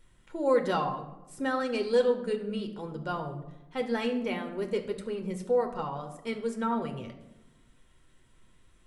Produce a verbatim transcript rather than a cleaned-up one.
Poor dog, smelling a little good meat on the bone, had lain down with it between his forepaws and was gnawing it.